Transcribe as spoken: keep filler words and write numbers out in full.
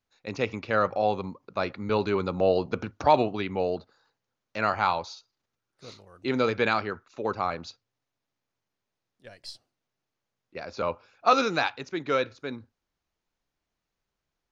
and taking care of all the like mildew and the mold, the probably mold in our house. Good Lord. Even though they've been out here four times. Yikes. Yeah. So other than that, it's been good. It's been